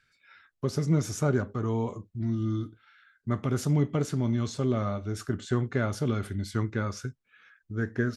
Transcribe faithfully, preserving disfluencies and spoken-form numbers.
Pues es necesaria, pero mm, me parece muy parsimoniosa la descripción que hace, la definición que hace, de que